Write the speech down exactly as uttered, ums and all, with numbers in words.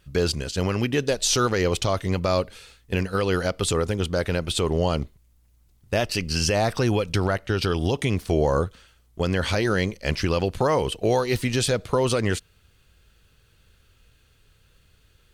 business. And when we did that survey I was talking about in an earlier episode, I think it was back in episode one, that's exactly what directors are looking for when they're hiring entry-level pros. Or if you just have pros on your